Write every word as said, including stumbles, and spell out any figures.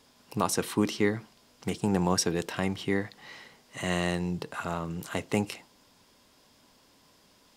Lots of food here, making the most of the time here. And um, I think